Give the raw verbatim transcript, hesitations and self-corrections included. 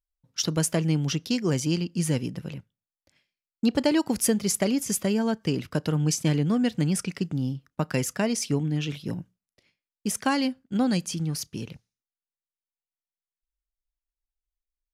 чтобы остальные мужики глазели и завидовали. Неподалеку в центре столицы стоял отель, в котором мы сняли номер на несколько дней, пока искали съемное жилье. Искали, но найти не успели.